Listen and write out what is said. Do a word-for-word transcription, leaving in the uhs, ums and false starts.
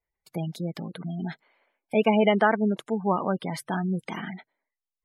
tein kietoutuneena, eikä heidän tarvinnut puhua oikeastaan mitään.